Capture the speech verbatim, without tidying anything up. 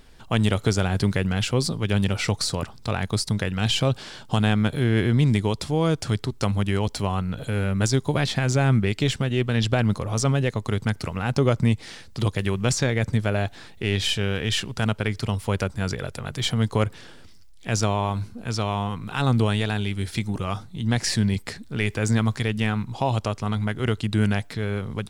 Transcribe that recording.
annyira közel álltunk egymáshoz, vagy annyira sokszor találkoztunk egymással, hanem ő, ő mindig ott volt, hogy tudtam, hogy ő ott van Mezőkovácsházán, Békés megyében, és bármikor hazamegyek, akkor őt meg tudom látogatni, tudok egy jót beszélgetni vele, és, és utána pedig tudom folytatni az életemet. És amikor ez a, ez a állandóan jelenlévő figura így megszűnik létezni, amikor egy ilyen halhatatlanak, meg örökidőnek, vagy